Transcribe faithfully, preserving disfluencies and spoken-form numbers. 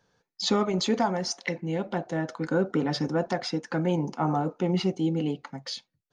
Soovin südamest, et nii õpetajad kui ka õpilased võtaksid ka mind oma õppimise tiimi liikmeks.